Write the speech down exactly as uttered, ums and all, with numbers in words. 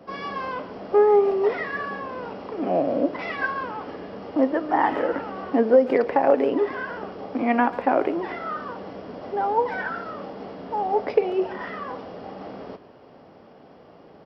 Oh. What's the matter? It's like you're pouting. You're not pouting. No? Okay.